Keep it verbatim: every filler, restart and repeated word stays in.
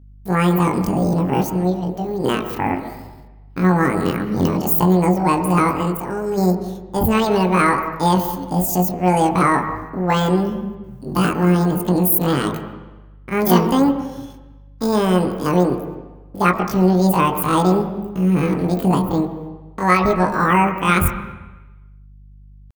lines out into the universe, and we've been doing that for how long now? You know, just sending those webs out, and it's only, it's not even about if, it's just really about when that line is going to snag on something. And, I mean, the opportunities are exciting, um, because I think a lot of people are grasp,